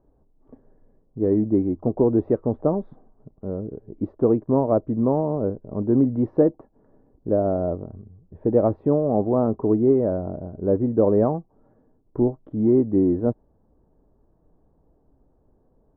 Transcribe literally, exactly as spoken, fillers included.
Il y a eu des concours de circonstances. Euh, historiquement, rapidement, euh, en deux mille dix-sept, la fédération envoie un courrier à la ville d'Orléans pour qu'il y ait des